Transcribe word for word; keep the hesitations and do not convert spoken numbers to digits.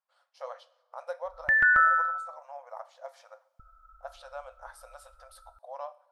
مش وحش. عندك برضه لعيب انا برضه بستغرب ان هو ما بيلعبش، قفشه ده قفشه ده من احسن الناس اللي بتمسك الكوره